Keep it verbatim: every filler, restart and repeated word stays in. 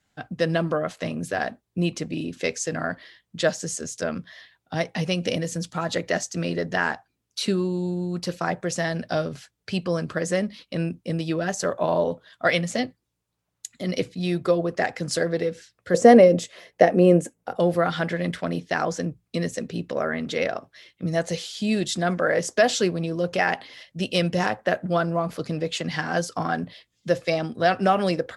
the number of things that need to be fixed in our justice system. I, I think the Innocence Project estimated that two to five percent of people in prison in, in the U S are all are innocent. And if you go with that conservative percentage, that means over one hundred twenty thousand innocent people are in jail. I mean, that's a huge number, especially when you look at the impact that one wrongful conviction has on the family, not only the